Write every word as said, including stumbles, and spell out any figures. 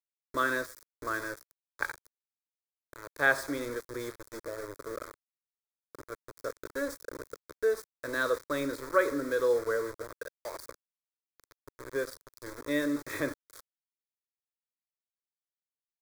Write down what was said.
minus minus past. Uh, past meaning that leaves the variable below. So put this up to this, and this up to this, and now the plane is right in the middle where we want it. Awesome. Do this, zoom in, and